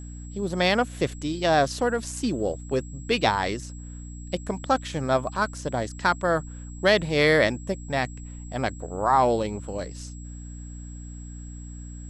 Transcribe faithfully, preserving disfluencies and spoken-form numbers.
He was a man of fifty, a sort of sea-wolf with big eyes, a complexion of oxidized copper, red hair and thick neck, and a growling voice.